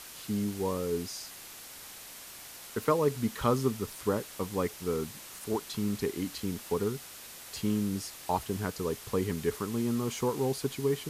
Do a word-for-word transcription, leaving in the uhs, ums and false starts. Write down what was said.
he was, it felt like because of the threat of like the fourteen to eighteen footer, teams often had to like play him differently in those short roll situations.